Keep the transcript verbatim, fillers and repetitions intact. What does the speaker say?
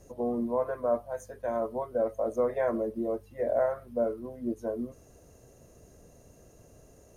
به عنوان مبحث تحول در فضای عملیاتی امن بر روی زمین